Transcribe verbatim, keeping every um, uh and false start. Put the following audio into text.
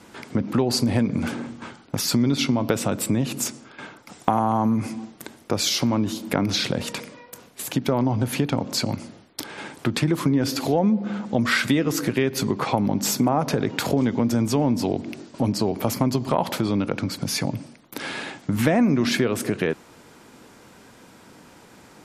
mit bloßen Händen. Das ist zumindest schon mal besser als nichts. Ähm, das ist schon mal nicht ganz schlecht. Es gibt aber noch eine vierte Option. Du telefonierst rum, um schweres Gerät zu bekommen und smarte Elektronik und Sensoren so und so, was man so braucht für so eine Rettungsmission. Wenn du schweres Gerät